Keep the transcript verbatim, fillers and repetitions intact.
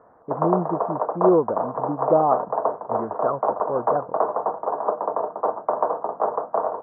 It means that you feel them to be gods and yourself a poor devil.